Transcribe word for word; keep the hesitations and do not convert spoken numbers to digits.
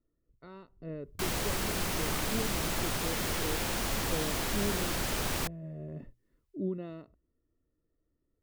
ha eh, totalmente una, eh, una